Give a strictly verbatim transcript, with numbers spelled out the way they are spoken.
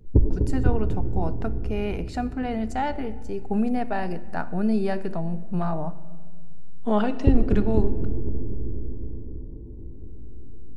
구체적으로 적고 어떻게 액션 플랜을 짜야 될지 고민해봐야겠다. 오늘 이야기 너무 고마워. 어, 하여튼 그리고